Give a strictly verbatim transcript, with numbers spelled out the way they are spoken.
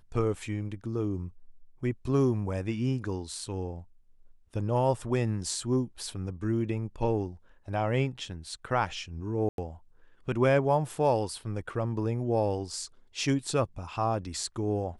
perfumed gloom, we bloom where the eagles soar. The north wind swoops from the brooding pole, and our ancients crash and roar. But where one falls from the crumbling walls, shoots up a hardy score.